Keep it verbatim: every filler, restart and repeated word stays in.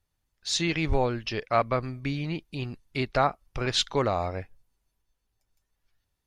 Si rivolge a bambini in età prescolare.